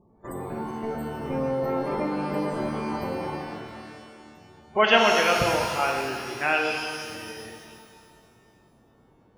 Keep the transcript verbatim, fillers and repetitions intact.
Pues ya hemos llegado al final